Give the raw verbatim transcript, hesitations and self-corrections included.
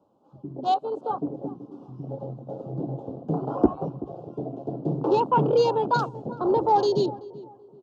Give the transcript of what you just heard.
इसको ये फट रही है बेटा, हमने फोड़ी थी।